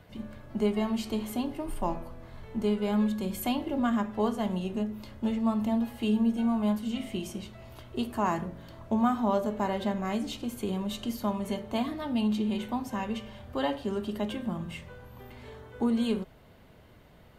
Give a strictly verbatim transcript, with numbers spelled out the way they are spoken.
Devemos ter sempre um foco. Devemos ter sempre uma raposa amiga, nos mantendo firmes em momentos difíceis. E, claro, uma rosa para jamais esquecermos que somos eternamente responsáveis por aquilo que cativamos. O livro